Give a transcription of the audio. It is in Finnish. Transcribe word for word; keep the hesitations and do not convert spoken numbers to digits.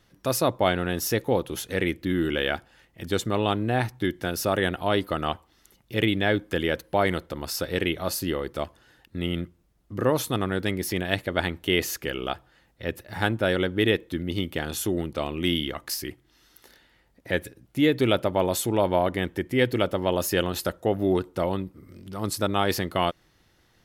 tasapainoinen sekoitus eri tyylejä, että jos me ollaan nähty tämän sarjan aikana eri näyttelijät painottamassa eri asioita, niin Brosnan on jotenkin siinä ehkä vähän keskellä, että häntä ei ole vedetty mihinkään suuntaan liiaksi. Et tietyllä tavalla sulava agentti, tietyllä tavalla siellä on sitä kovuutta, on, on sitä naisen kanssa